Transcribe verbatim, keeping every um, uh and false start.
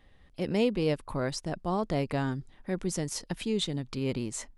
It may be, of course, that Baldagon represents a fusion of deities,